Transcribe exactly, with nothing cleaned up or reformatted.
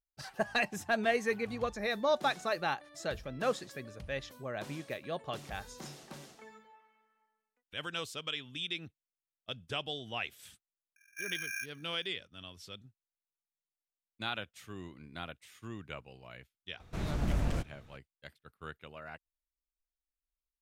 That's amazing. If you want to hear more facts like that, search for No Such Thing as a Fish wherever you get your podcasts. Ever know somebody leading a double life? You don't even, you have no idea. Then all of a sudden, not a true, not a true double life. Yeah, people that have like extracurricular act.